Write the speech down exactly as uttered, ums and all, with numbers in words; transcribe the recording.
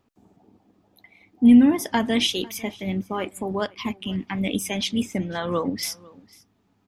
Numerous other shapes have been employed for word packing under essentially similar roles.